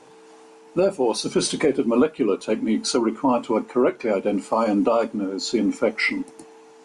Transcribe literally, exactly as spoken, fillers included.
Therefore, sophisticated molecular techniques are required to correctly identify and diagnose the infection.